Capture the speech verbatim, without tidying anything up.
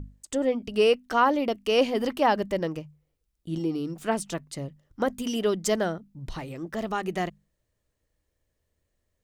ರೆಸ್ಟೋರೆಂಟ್‌ಗೆ ಕಾಲಿಡಕ್ಕೆ ಹೆದ್ರಿಕೆ ಆಗತ್ತೆ ನಂಗೆ. ಇಲ್ಲಿನ್ ಇನ್ಫ್ರಾಸ್ಟ್ರಕ್ಚರ್ ಮತ್ ಇಲ್ಲಿರೋ ಜನ ಭಯಂಕರವಾಗಿದಾರೆ.